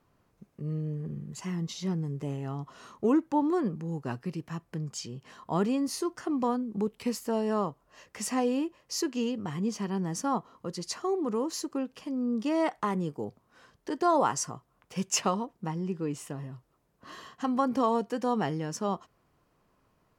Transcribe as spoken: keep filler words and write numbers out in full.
음, 사연 주셨는데요. 올봄은 뭐가 그리 바쁜지 어린 쑥 한 번 못 캤어요. 그 사이 쑥이 많이 자라나서 어제 처음으로 쑥을 캔 게 아니고 뜯어와서 데쳐 말리고 있어요. 한 번 더 뜯어 말려서